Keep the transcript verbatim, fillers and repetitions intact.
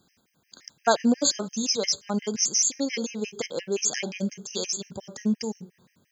But most of these respondents similarly rated a race identity as important too.